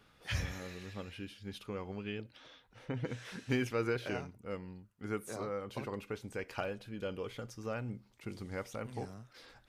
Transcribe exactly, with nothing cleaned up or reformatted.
Da müssen wir natürlich nicht drum herum reden. Nee, es war sehr schön. Ja. Ähm, ist jetzt ja. äh, natürlich Und? auch entsprechend sehr kalt, wieder in Deutschland zu sein. Schön zum Herbsteinbruch. Ja.